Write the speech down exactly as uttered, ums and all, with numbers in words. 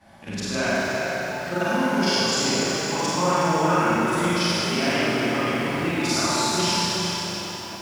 Instead, for the whole wish of tears, what to buy more land in the future, the aim of becoming completely self-sufficient.